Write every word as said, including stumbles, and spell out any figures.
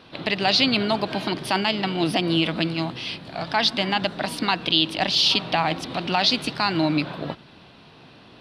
Предложений много по функциональному зонированию. Каждое надо просмотреть, рассчитать, подложить экономику.